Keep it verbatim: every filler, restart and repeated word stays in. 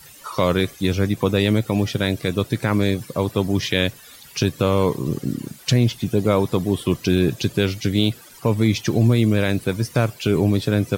chorych, jeżeli podajemy komuś rękę, dotykamy w autobusie, czy to części tego autobusu, czy, czy też drzwi, po wyjściu umyjmy ręce, wystarczy umyć ręce